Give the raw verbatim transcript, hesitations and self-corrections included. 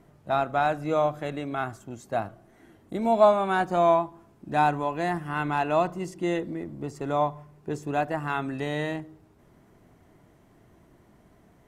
در بعضی‌ها خیلی محسوس‌تر. این مقاومت‌ها در واقع حملاتی است که به اصطلاح به صورت حمله